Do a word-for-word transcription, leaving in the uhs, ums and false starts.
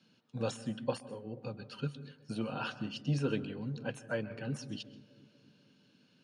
Was Südosteuropa betrifft, so erachte ich diese Region als einen ganz wichtigen.